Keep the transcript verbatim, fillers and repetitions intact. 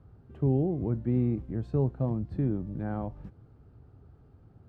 tool would be your silicone tube. Now,